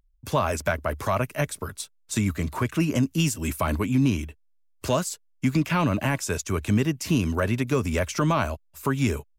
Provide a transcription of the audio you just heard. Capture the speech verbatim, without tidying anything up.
Supplies backed by product experts, so you can quickly and easily find what you need. Plus, you can count on access to a committed team ready to go the extra mile for you.